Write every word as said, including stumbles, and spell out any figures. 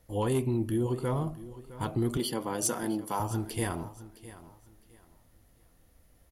Reuigen-Bürger hat möglicherweise einen wahren Kern.